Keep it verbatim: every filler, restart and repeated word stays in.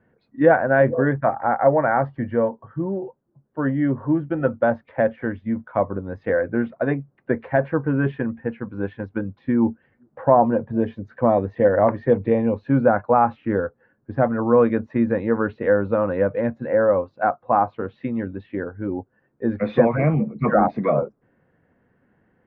Yeah, and I agree with that. I, I want to ask you, Joe, who for you, who's been the best catchers you've covered in this area? There's, I think, the catcher position, pitcher position has been two prominent positions to come out of this area. Obviously, you have Daniel Suzak last year, who's having a really good season at University of Arizona. You have Anton Eros at Placer, senior this year, who is. I saw him a couple months ago.